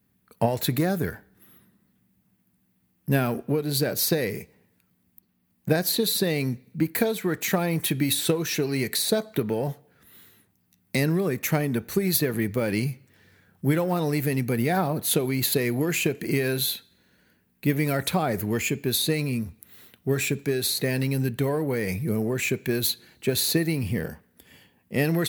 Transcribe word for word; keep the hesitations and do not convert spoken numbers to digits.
altogether. Now, what does that say? That's just saying because we're trying to be socially acceptable and really trying to please everybody, we don't want to leave anybody out. So we say worship is giving our tithe. Worship is singing. Worship is standing in the doorway. You know, worship is just sitting here. And we're